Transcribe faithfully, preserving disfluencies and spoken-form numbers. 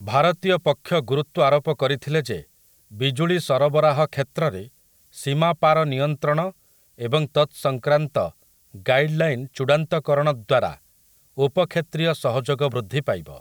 ଭାରତୀୟ ପକ୍ଷ ଗୁରୁତ୍ୱ ଆରୋପ କରିଥିଲେ ଯେ ବିଜୁଳି ସରବରାହ କ୍ଷେତ୍ରରେ ସୀମାପାର ନିୟନ୍ତ୍ରଣ ଏବଂ ତତ୍‌ସଂକ୍ରାନ୍ତ ଗାଇଡ୍‌ଲାଇନ୍ ଚୂଡ଼ାନ୍ତକରଣ ଦ୍ୱାରା ଉପକ୍ଷେତ୍ରୀୟ ସହଯୋଗ ବୃଦ୍ଧି ପାଇବ ।